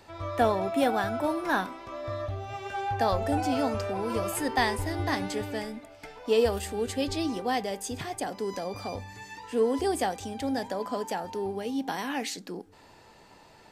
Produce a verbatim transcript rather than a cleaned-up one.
斗便完工了。斗根据用途有四瓣、三瓣之分，也有除垂直以外的其他角度斗口，如六角亭中的斗口角度为一百二十度。